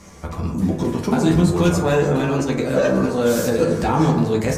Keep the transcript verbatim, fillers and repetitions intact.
Ja, komm, Mucke und Beton. Also ich muss kurz, weil, weil unsere, äh, unsere äh, Dame, unsere Gäste